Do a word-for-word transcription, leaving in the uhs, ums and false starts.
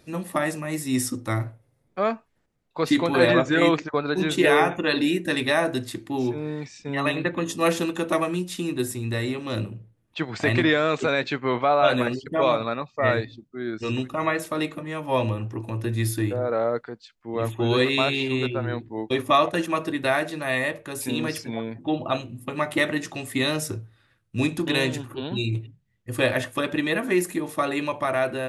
não faz mais isso, tá? Hã? Se Tipo, ela contradizeu, fez se o contradizeu. teatro ali, tá ligado? Tipo, Sim, e ela sim. ainda continua achando que eu tava mentindo, assim. Daí, eu, mano. Tipo, ser Aí, não- criança, né? Tipo, vai lá, mano, eu mas tipo, nunca ó, mais. mas não É, faz, tipo eu isso. nunca mais falei com a minha avó, mano, por conta disso aí. Caraca, tipo, é E uma coisa que machuca também um foi. Foi pouco. falta de maturidade na época, assim, Sim, mas, tipo, sim. ficou- a- foi uma quebra de confiança muito grande, Uhum. porque foi, acho que foi a primeira vez que eu falei uma parada.